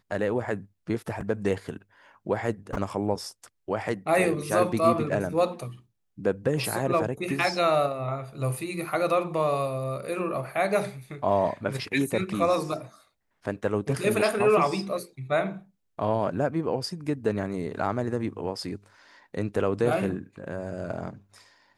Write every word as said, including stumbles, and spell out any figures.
الاقي واحد بيفتح الباب داخل، واحد انا خلصت، واحد ايوه مش عارف بالظبط، اه بيجيب القلم. بتتوتر. مببقاش خصوصا عارف لو في حاجة، اركز. لو في حاجة ضاربة ايرور او حاجة اه مفيش اي بتحس انت خلاص تركيز. بقى. فانت لو وتلاقي داخل في مش الاخر ايرور عبيط حافظ. اصلا، فاهم؟ اه لا بيبقى بسيط جدا، يعني العملي ده بيبقى بسيط. انت لو ايوه. داخل آه